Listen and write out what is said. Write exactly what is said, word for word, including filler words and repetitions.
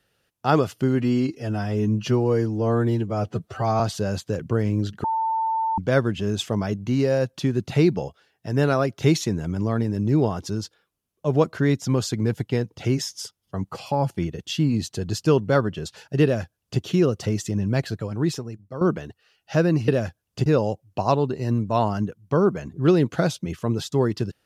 I'm a foodie and I enjoy learning about the process that brings beverages from idea to the table. And then I like tasting them and learning the nuances of what creates the most significant tastes, from coffee to cheese to distilled beverages. I did a tequila tasting in Mexico, and recently bourbon. Heaven hit a till bottled in bond bourbon. It really impressed me from the story to the